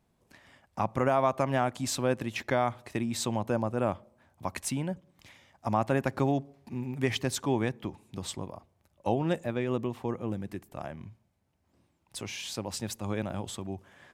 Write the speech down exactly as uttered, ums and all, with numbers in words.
a prodává tam nějaký svoje trička, které jsou na téma teda vakcín. A má tady takovou věšteckou větu, doslova. Only available for a limited time. Což se vlastně vztahuje na jeho osobu.